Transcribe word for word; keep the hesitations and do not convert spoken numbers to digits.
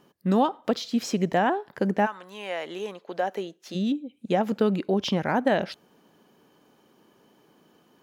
Но почти всегда, когда мне лень куда-то идти, я в итоге очень рада, что